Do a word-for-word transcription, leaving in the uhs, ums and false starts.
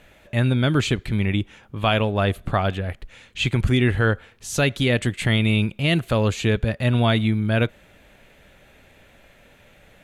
and the membership community Vital Life Project. She completed her psychiatric training and fellowship at N Y U Medical